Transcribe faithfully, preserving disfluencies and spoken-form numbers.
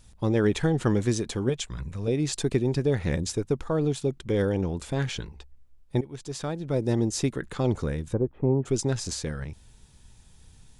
On their return from a visit to Richmond, the ladies took it into their heads that the parlors looked bare and old-fashioned, and it was decided by them in secret conclave that a change was necessary.